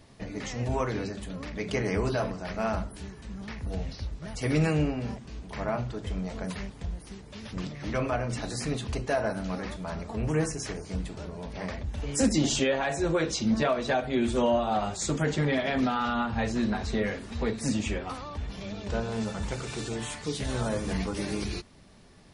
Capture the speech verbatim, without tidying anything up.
이게 중국어를 요새 좀 몇 개를 외우다 보다가 뭐 재밌는 거랑 또 좀 약간 이런 말은 자주 쓰면 좋겠다라는 거를 좀 많이 공부를 했었어요 개인적으로. 네. 自己学还是会请教一下，譬如说呃 Super Junior M 啊，还是哪些人会自己学吗？ 일단은 안타깝게도 슈퍼주니어의 멤버들이